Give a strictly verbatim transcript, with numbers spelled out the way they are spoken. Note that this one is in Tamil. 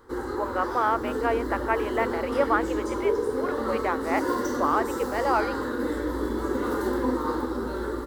உங்க அம்மா வெங்காயம் தக்காளி எல்லாம் நிறைய வாங்கி வச்சுட்டு ஊருக்கு போயிட்டாங்க. பாதிக்கு மேல அழுகி